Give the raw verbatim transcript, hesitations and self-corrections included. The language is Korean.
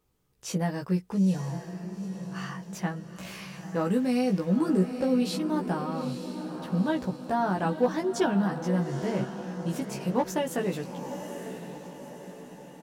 지나가고 있군요. 아, 참. 여름에 너무 늦더위 심하다. 정말 덥다라고 한지 얼마 안 지났는데 이제 제법 쌀쌀해졌죠.